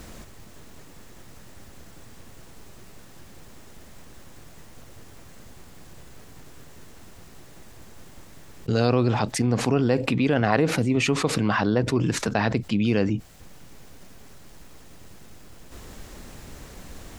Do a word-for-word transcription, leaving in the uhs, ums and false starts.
لا يا راجل، حاطين نافورة اللي هي الكبيرة، أنا عارفها دي، بشوفها في المحلات والافتتاحات الكبيرة دي.